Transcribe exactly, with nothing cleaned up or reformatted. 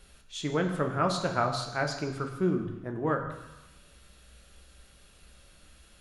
She went from house to house asking for food and work.